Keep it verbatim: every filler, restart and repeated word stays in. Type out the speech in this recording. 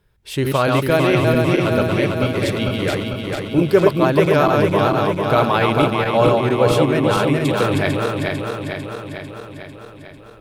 شیفالیکا نے ہندی ادب میں پی ایچ ڈی کیا۔ ان کے مقالے کا عنوان کامائنی اور اروشی میں ناری چترن ہے۔